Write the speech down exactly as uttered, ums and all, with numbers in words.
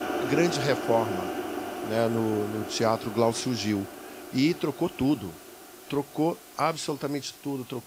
grande reforma, né, no, no Teatro Glaucio Gil. E trocou tudo. Trocou absolutamente tudo. Trocou